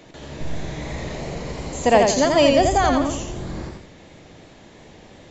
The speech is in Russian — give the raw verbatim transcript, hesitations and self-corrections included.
срочно выйду замуж